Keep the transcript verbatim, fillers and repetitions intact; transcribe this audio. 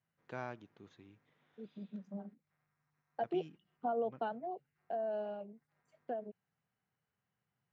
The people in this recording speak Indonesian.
Kak, gitu sih. Mhm mhm. Tapi Tapi kalau gima kamu, mmm, sering